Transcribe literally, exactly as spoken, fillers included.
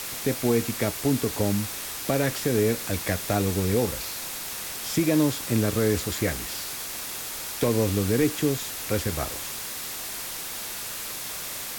artepoética punto com para acceder al catálogo de obras. Síganos en las redes sociales. Todos los derechos reservados.